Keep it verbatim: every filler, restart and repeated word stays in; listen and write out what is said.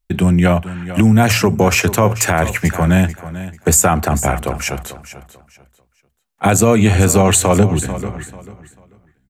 دنیا لونش رو با شتاب ترک میکنه، به سمتم پرتاب شد. عزای هزار ساله بود.